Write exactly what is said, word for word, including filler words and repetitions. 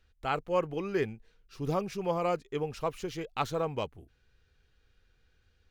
তারপর বললেন সুধাংশু মহারাজ এবং সবশেষে আসারাম বাপু।